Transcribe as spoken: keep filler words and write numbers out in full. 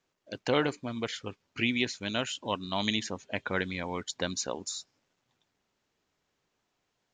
A third of members were previous winners or nominees of Academy Awards themselves.